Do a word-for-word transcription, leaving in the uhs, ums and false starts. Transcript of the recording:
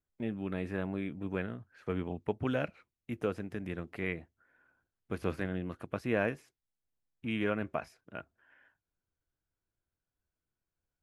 El Bunai era muy, muy bueno, fue muy popular y todos entendieron que pues todos tenían las mismas capacidades y vivieron en paz. ¿Verdad?